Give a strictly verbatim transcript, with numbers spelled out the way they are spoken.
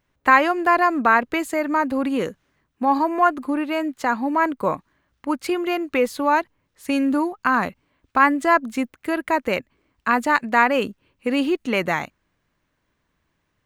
ᱛᱟᱭᱚᱢ ᱫᱟᱨᱟᱢ ᱵᱟᱨᱯᱮ ᱥᱮᱨᱢᱟ ᱫᱷᱩᱨᱤᱭᱟᱹ ᱢᱚᱦᱚᱢᱢᱚᱫᱽ ᱜᱷᱩᱨᱤ ᱨᱮᱱ ᱪᱟᱦᱢᱟᱱ ᱠᱚ ᱯᱩᱪᱷᱤᱢ ᱨᱮᱱ ᱯᱮᱥᱳᱣᱟᱨ, ᱥᱤᱱᱫᱷᱩ ᱟᱨ ᱯᱟᱧᱡᱟᱵᱽ ᱡᱤᱛᱠᱟᱹᱨ ᱠᱟᱛᱮᱫ ᱟᱡᱟᱜ ᱫᱟᱲᱮᱭ ᱨᱤᱦᱤᱴ ᱞᱮᱫᱟᱭ ᱾